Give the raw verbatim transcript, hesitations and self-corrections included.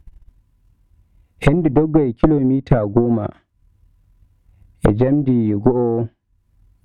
hendu doggay kilomita goma e jamdi go'o